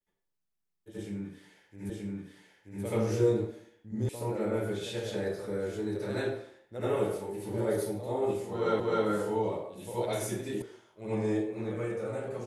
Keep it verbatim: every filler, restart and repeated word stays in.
Une, une, une femme jeune, mais sans que la meuf cherche à être jeune éternelle. Non, non, il faut, il faut vivre avec son temps, il faut, ouais, ouais, ouais, faut, il faut accepter. On n'est on n'est pas éternel comme